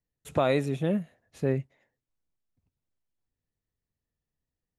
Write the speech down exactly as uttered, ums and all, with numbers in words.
países, né? Sei.